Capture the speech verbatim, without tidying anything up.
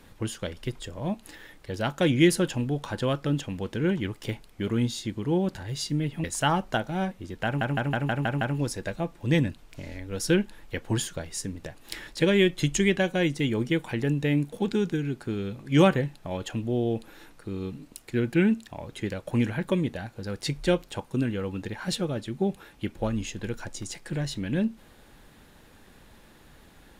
볼 수가 있겠죠. 그래서 아까 위에서 정보 가져왔던 정보들을 이렇게 이런 식으로 다 핵심의 형태에 쌓았다가 이제 다른 다른 다른 다른 다른 다른 곳에다가 보내는 예, 것을 예, 볼 수가 있습니다. 제가 이 뒤쪽에다가 이제 여기에 관련된 코드들 그 유알엘 어, 정보 그 글들 어, 뒤에다 공유를 할 겁니다. 그래서 직접 접근을 여러분들이 하셔가지고 이 보안 이슈들을 같이 체크를 하시면은